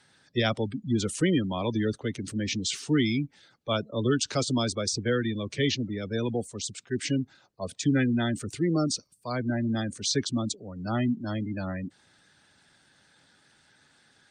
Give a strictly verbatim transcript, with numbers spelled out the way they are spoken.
The Apple use a freemium model. The earthquake information is free, but alerts customized by severity and location will be available for subscription of two ninety-nine for three months, five ninety-nine for six months, or nine ninety-nine.